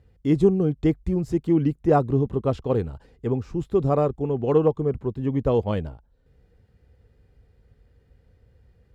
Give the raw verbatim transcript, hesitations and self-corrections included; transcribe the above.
এজন্যই টেকটিউনসে কেউ লিখতে আগ্রহ প্রকাশ করে না এবং সুস্থ ধারার কোনো বড় রকমের প্রতিযোগিতাও হয় না।